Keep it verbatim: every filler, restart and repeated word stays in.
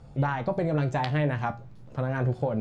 ได้ก็เป็นกำลังใจให้นะครับพนักงานทุกคน